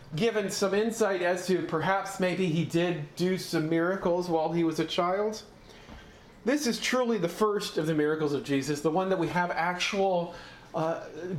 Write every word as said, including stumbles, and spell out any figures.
given some insight as to perhaps maybe he did do some miracles while he was a child. This is truly the first of the miracles of Jesus, the one that we have actual uh,